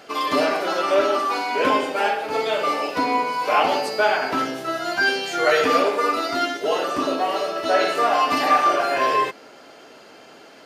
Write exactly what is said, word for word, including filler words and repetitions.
Back to the middle, middle's back to the middle. Balance back. Trade over, one to the bottom, face up.